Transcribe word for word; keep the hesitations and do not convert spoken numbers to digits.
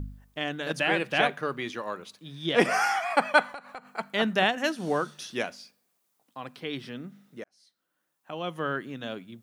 And That's that, great if that, Jack Kirby is your artist. Yes. And that has worked. Yes. On occasion. Yes. However, you know, you